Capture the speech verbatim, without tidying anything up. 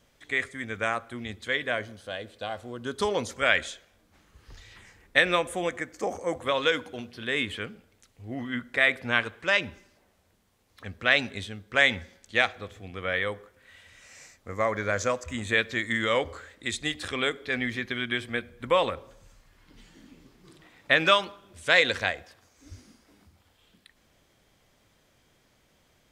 kreeg u inderdaad toen in tweeduizend vijf daarvoor de Tollensprijs. En dan vond ik het toch ook wel leuk om te lezen hoe u kijkt naar het plein. Een plein is een plein. Ja, dat vonden wij ook. We wouden daar Zatkin zetten, u ook. Is niet gelukt en nu zitten we dus met de ballen. En dan veiligheid.